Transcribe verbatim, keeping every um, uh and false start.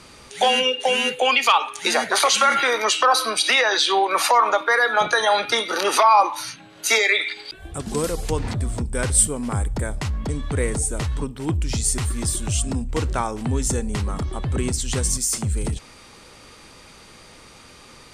Com, com, com o Nivaldo. Exato. Eu só espero que nos próximos dias o uniforme da P R M não tenha um timbre Nivaldo, Thierry. Agora pode divulgar sua marca, empresa, produtos e serviços no portal Moisanima a preços acessíveis.